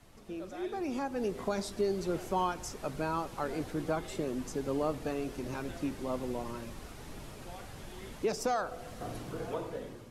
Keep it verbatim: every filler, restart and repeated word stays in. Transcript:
Does anybody have any questions or thoughts about our introduction to the Love Bank and how to keep love alive? Yes, sir. One thing.